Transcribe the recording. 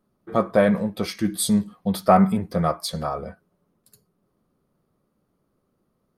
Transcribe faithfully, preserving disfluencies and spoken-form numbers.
Parteien unterstützen und dann internationale.